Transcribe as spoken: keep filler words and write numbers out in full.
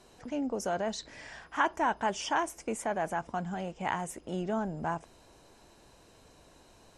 این گزارش حداقل شصت فیصد از افغان‌هایی که از ایران و